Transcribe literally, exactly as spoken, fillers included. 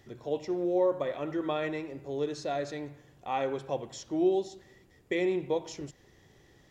the culture war by undermining and politicizing Iowa's public schools, banning books from